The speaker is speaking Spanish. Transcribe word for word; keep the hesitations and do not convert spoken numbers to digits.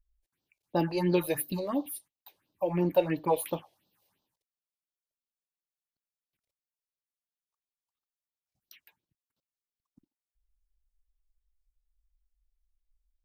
También los destinos aumentan el costo.